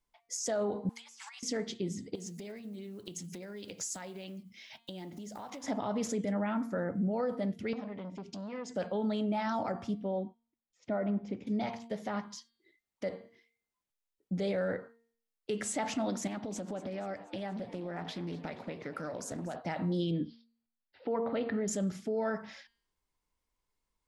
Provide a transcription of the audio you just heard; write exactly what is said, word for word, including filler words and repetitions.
So this research is, is very new. It's very exciting. And these objects have obviously been around for more than three hundred fifty years, but only now are people starting to connect the fact that they're exceptional examples of what they are and that they were actually made by Quaker girls and what that means for Quakerism, for